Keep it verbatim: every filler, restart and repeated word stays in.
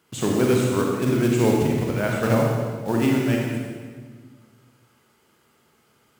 So with us for individual people that ask for help, or even make